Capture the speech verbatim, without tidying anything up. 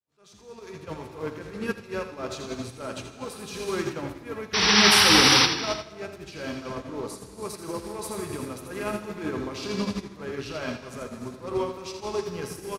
До школы идем во второй кабинет и оплачиваем сдачу. После чего идем в первый кабинет, встаем на прикат и отвечаем на вопросы. После вопросов идем на стоянку, берем машину и проезжаем по заднему двору автошколы к несложному.